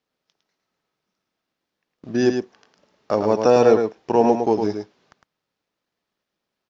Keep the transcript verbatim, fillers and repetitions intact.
бип аватары промокоды